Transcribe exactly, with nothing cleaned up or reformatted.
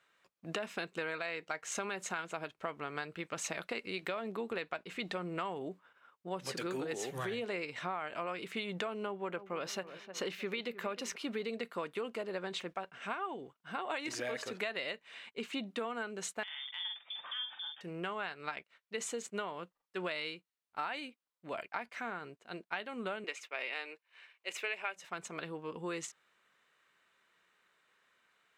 definitely relate. Like so many times I've had a problem and people say, okay, you go and Google it, but if you don't know what, what to, to Google, Google, it's right. really hard. Or if you don't know what the problem is, so, so if you read the code, just keep reading the code, you'll get it eventually. But how? How are you exactly. supposed to get it if you don't understand to no end? Like, this is not the way I work. I can't, and I don't learn this way. And it's really hard to find somebody who who is